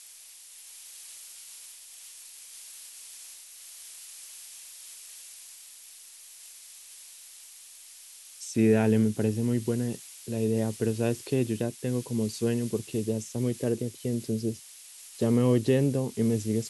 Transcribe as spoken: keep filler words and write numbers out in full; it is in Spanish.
Sí, dale, me parece muy buena la idea, pero sabes que yo ya tengo como sueño porque ya está muy tarde aquí, entonces ya me voy yendo y me sigues